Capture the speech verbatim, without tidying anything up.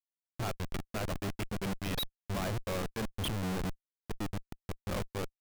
har vi snakket om det ikke nødvendigvis mig og den person, men opført